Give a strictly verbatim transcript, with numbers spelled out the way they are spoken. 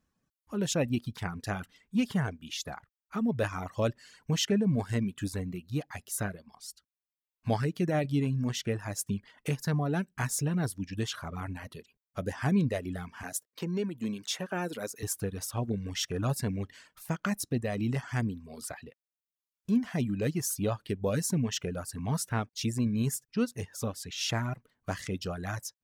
حالا شاید یکی کمتر، یکی هم بیشتر، اما به هر حال مشکل مهمی تو زندگی اکثر ماست. ماهایی که درگیر این مشکل هستیم احتمالاً اصلاً از وجودش خبر نداریم و به همین دلیل هم هست که نمیدونیم چقدر از استرس ها و مشکلاتمون فقط به دلیل همین معضله. این هیولای سیاه که باعث مشکلات ماست هم چیزی نیست جز احساس شرم و خجالت